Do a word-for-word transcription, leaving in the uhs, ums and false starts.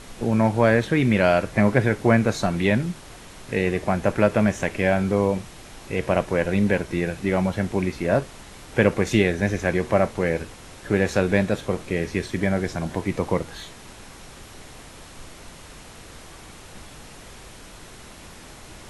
un ojo a eso y mirar, tengo que hacer cuentas también eh, de cuánta plata me está quedando eh, para poder reinvertir, digamos, en publicidad. Pero pues sí, es necesario para poder subir estas ventas porque sí estoy viendo que están un poquito cortas.